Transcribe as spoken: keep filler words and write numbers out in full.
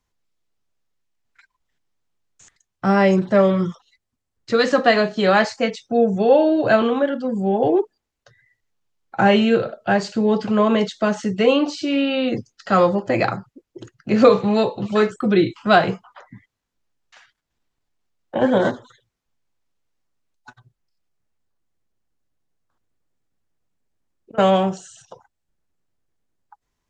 Ah, então. Deixa eu ver se eu pego aqui. Eu acho que é tipo o voo, é o número do voo. Aí eu acho que o outro nome é tipo acidente. Calma, eu vou pegar. Eu vou, vou descobrir. Vai. Aham. Nossa.